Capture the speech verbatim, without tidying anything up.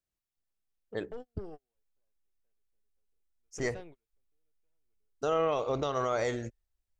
El, Uh, sí, Tres es- ángulos. no, no, no, no, no, no, el